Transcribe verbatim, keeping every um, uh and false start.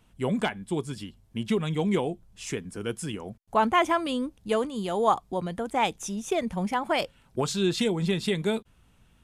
勇敢做自己，你就能拥有选择的自由。广大乡民，有你有我，我们都在极限同乡会。我是谢文宪宪哥。